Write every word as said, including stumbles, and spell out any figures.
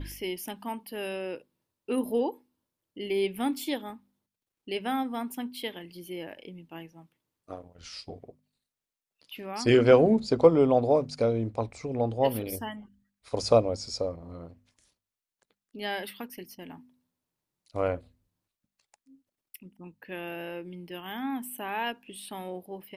C'est cinquante euh, euros les vingt tirs, hein. Les vingt à vingt-cinq tirs, elle disait, euh, Amy, par exemple. Ah ouais, chaud. Tu vois? C'est vers où? C'est quoi le- l'endroit? Parce qu'il me parle toujours de l'endroit, La mais... Fursan. Forsan, ouais, c'est ça. Ouais. Il y a- je crois que c'est le seul, hein. Ouais. Donc, euh, mine de rien, ça, plus cent euros